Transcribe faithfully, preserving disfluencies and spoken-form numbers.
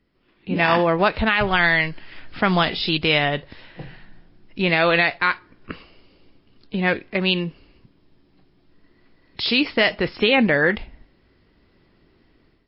you yeah. know, or what can I learn from what she did, you know, and I, I, you know, I mean, she set the standard